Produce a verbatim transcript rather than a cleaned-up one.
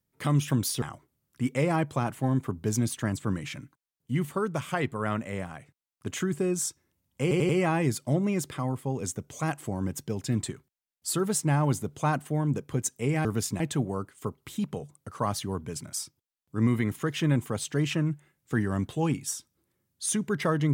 comes from ServiceNow, the A I platform for business transformation. You've heard the hype around A I. The truth is, A I is only as powerful as the platform it's built into. ServiceNow is the platform that puts A I ServiceNow to work for people across your business, removing friction and frustration for your employees, supercharging